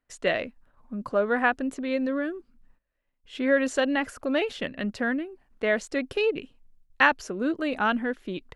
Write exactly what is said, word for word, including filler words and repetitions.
Next day, when Clover happened to be in the room, she heard a sudden exclamation, and turning, there stood Katy, absolutely on her feet.